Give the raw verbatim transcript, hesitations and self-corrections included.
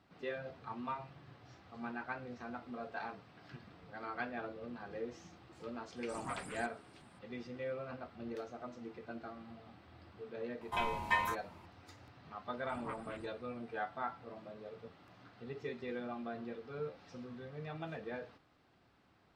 Kecil, amang, kemanakan yang sanak merataan. Karena kan ya ulun halus, ulun asli orang Banjar. Jadi di sini ulun hendak menjelaskan sedikit tentang budaya kita orang Banjar. Apa gerang orang Banjar tuh, kayak apa orang Banjar tuh? Jadi ciri-ciri orang Banjar tuh sebetulnya nyaman aja.